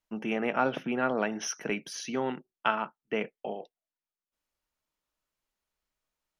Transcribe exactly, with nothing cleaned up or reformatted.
Tiene al final la inscripción A D O.